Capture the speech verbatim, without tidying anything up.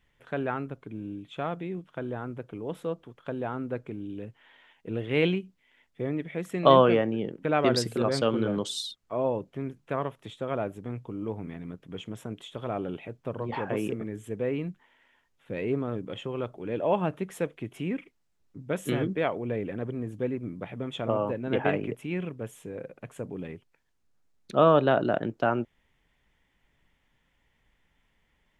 تخلي عندك الشعبي وتخلي عندك الوسط وتخلي عندك ال- الغالي. فاهمني؟ بحيث ان اه، انت يعني تلعب على تمسك الزبائن العصاية من كلها. النص. اه تم- تعرف تشتغل على الزبائن كلهم، يعني ما تبقاش مثلا تشتغل على الحتة دي الراقية بس حقيقة. من الزباين. فايه ما يبقى شغلك قليل، اه هتكسب كتير بس امم. هتبيع قليل. انا بالنسبة لي بحب امشي على مبدأ اه، ان انا دي ابيع حقيقة. كتير بس اكسب قليل. اه، لا لا، انت عندك